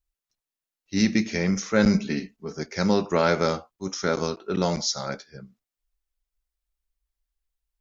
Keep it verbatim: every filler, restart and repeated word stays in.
He became friendly with a camel driver who traveled alongside him.